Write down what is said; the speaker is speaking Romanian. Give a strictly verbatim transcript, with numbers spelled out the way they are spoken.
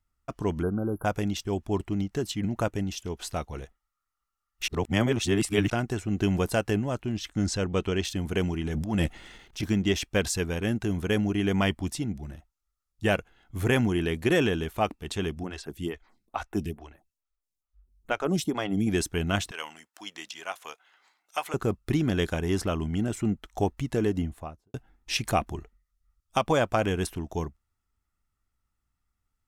problemele ca pe niște oportunități și nu ca pe niște obstacole. Și problemele sunt învățate nu atunci când sărbătorești în vremurile bune, ci când ești perseverent în vremurile mai puțin bune. Iar vremurile grele le fac pe cele bune să fie atât de bune. Dacă nu știi mai nimic despre nașterea unui pui de girafă, află că primele care ies la lumină sunt copitele din față și capul. Apoi apare restul corpului.